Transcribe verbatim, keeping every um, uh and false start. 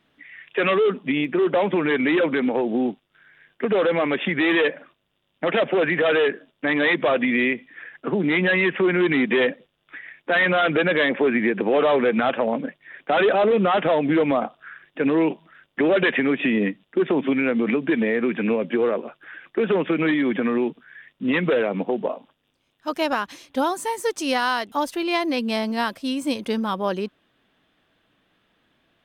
ကျွန်တော်တို့ဒီသူတို့တောင်းဆိုနေ၄ယောက်တည်းမဟုတ်ဘူးတော်တော်တည်းမှမရှိသေးတဲ့နောက်ထပ်ဖွဲ့စည်းထားတဲ့နိုင်ငံရေးပါတီတွေအခုငြိမ်းချမ်းရေးဆွေးနွေးနေတဲ့တိုင်းသားဒေသခံဖွဲ့စည်းတဲ့သဘောထားကိုလည်းနားထောင်ရမယ်ဒါတွေအားလုံးနားထောင်ပြီးတော့မှကျွန်တော်တို့လိုအပ်တဲ့ထင်လို့ရှိရင်တွဲဆုံဆွေးနွေးနေမျိုးလုပ်တင်တယ်လို့ကျွန်တော်ကပြောတာပါတွဲဆုံဆွေးနွေးရေးကိုကျွန်တော်တို့ညှင်းပယ်တာမဟုတ်ပါဘူးဟုတ်ကဲ့ပါဒေါအောင်ဆန်းစုကြည်ကဩစတြေးလျနိုင်ငံကခရီးစဉ်အတွင်းမှာပေါ့လေ